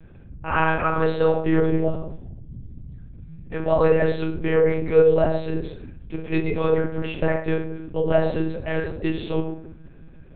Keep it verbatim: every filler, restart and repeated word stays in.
I'm in love with your love. And while it has very good lessons, depending on your perspective, the lessons as is so